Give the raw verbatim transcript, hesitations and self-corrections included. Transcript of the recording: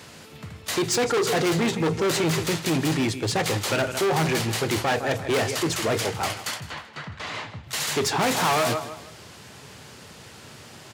It cycles at a reasonable thirteen to fifteen B Ps per second, but at four hundred twenty-five F P S, it's rifle power. Its high power